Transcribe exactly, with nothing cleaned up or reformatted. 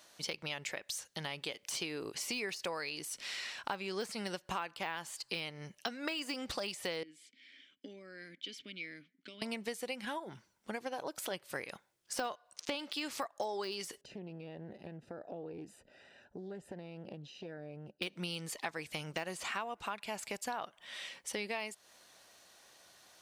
You take me on trips and I get to see your stories of you listening to the podcast in amazing places or just when you're going and visiting home, whatever that looks like for you. So thank you for always tuning in and for always listening and sharing. It means everything. That is how a podcast gets out. So you guys,